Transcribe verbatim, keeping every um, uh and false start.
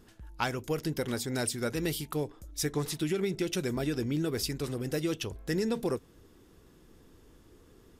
Aeropuerto Internacional Ciudad de México se constituyó el veintiocho de mayo de mil novecientos noventa y ocho, teniendo por